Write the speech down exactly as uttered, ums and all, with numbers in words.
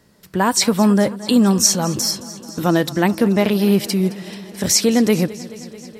plaatsgevonden in ons land. Vanuit Blankenberge heeft u verschillende ge-